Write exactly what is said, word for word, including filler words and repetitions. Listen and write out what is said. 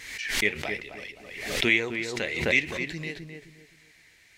এর বাইরে নয়। তো এই অবস্থায় দীর্ঘদিনের